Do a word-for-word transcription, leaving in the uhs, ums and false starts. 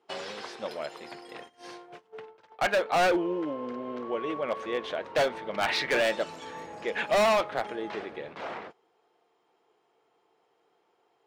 It's not what I think it is. I don't. I. Ooh, well, he went off the edge. I don't think I'm actually going to end up getting. Oh crap! I did it again.